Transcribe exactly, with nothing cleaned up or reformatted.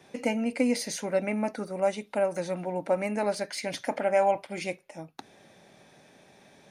Tècnica i assessorament metodològic per al desenvolupament de les accions que preveu el projecte.